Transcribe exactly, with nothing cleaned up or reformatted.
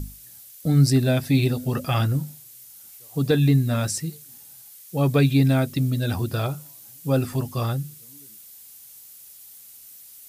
उन्ज़िला फ़ीहिल क़ुरआनु हुदल लिन्नासि व बय्यिनातिम मिनल हुदा वल फ़ुरक़ान।